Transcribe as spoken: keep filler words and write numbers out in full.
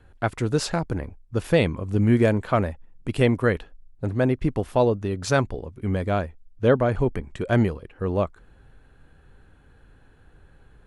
After this happening, the fame of the Mugen Kane became great, and many people followed the example of Umegaye, thereby hoping to emulate her luck.